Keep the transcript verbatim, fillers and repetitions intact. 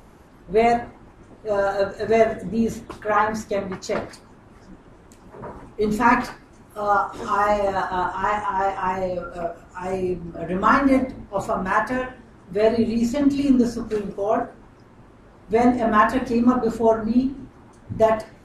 where, uh, where these crimes can be checked. In fact, uh, I, uh, I, I, I, uh, I am reminded of a matter very recently in the Supreme Court, when a matter came up before me that